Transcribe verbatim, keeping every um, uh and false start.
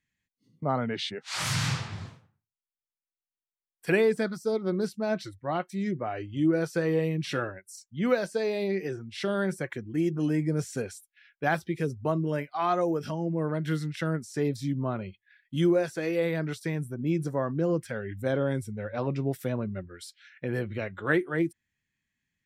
not an issue. Today's episode of The Mismatch is brought to you by U S A A Insurance. U S A A is insurance that could lead the league in assists. That's because bundling auto with home or renter's insurance saves you money. U S A A understands the needs of our military, veterans, and their eligible family members, and they've got great rates